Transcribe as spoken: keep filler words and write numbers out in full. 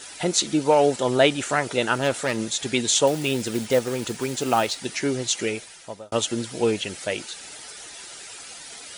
Hence it devolved on Lady Franklin and her friends to be the sole means of endeavouring to bring to light the true history of her husband's voyage and fate.